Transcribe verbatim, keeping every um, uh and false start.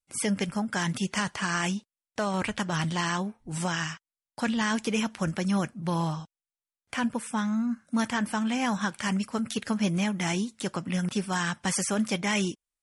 ซึ่งเป็นโครงการที่ท้าทายต่อรัฐบาลลาวว่าคนลาวจะได้รับผลประโยชน์บ่ท่านผู้ฟังเมื่อท่านฟังแล้วหากท่านมีความคิดความเห็นแนวใดเกี่ยวกับเรื่องที่ว่าประชาชนจะได้